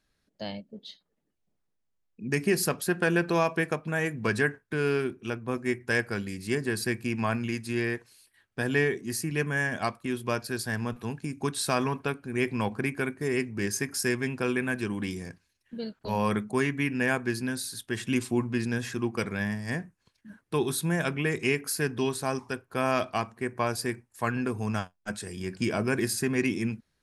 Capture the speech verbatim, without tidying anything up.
है कुछ? देखिए, सबसे पहले तो आप एक अपना एक बजट लगभग एक तय कर लीजिए। जैसे कि मान लीजिए, पहले, इसीलिए मैं आपकी उस बात से सहमत हूं कि कुछ सालों तक एक नौकरी करके एक बेसिक सेविंग कर लेना जरूरी है। बिल्कुल। और कोई भी नया बिजनेस, स्पेशली फूड बिजनेस शुरू कर रहे हैं, तो उसमें अगले एक से दो साल तक का आपके पास एक फंड होना चाहिए कि अगर इससे मेरी